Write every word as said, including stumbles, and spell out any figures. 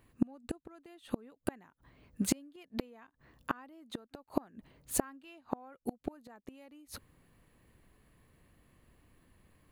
ᱢᱚᱫᱽᱫᱷᱚ ᱯᱨᱚᱫᱮᱥ ᱦᱩᱭᱩᱜ ᱠᱟᱱᱟ ᱡᱮᱜᱮᱫ ᱨᱮᱭᱟᱜ ᱟᱨᱮ ᱡᱚᱛᱚ ᱠᱷᱚᱱ ᱥᱟᱸᱜᱮ ᱦᱚᱲ ᱩᱯᱚᱡᱟᱹᱛᱤᱭᱟᱹᱨᱤ